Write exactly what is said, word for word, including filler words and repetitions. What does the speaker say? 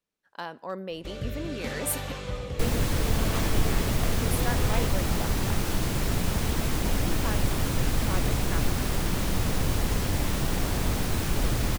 um, or maybe even years, you start right where you left off. Sometimes projects happen.